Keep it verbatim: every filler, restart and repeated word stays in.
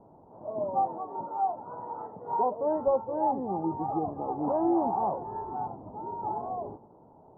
Go three, go three. We be giving up. Three. Out.